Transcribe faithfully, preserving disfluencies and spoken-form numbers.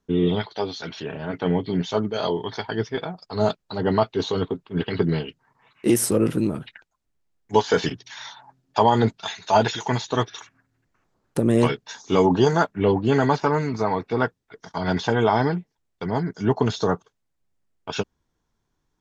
إيه، انا كنت عاوز اسال فيها، يعني انت لما قلت المثال ده او قلت حاجه كده، انا انا جمعت السؤال اللي كنت اللي كان في دماغي. ايه السؤال اللي في دماغك؟ بص يا سيدي، طبعا انت انت عارف الكونستراكتور. تمام. طيب، لو جينا لو جينا مثلا زي ما قلت لك على مثال العامل، تمام، له كونستراكتور عشان